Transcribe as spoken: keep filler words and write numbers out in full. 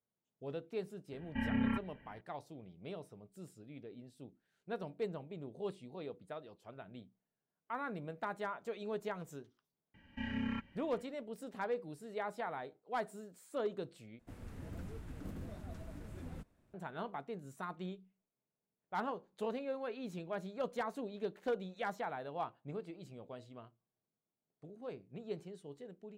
我的电视节目讲的这么白，告诉你没有什么致死率的因素，那种变种病毒或许会有比较有传染力啊。那你们大家就因为这样子，如果今天不是台北股市压下来，外资设一个局，然后把电子杀低，然后昨天又因为疫情关系又加速一个特地压下来的话，你会觉得疫情有关系吗？不会，你眼前所见的不一定。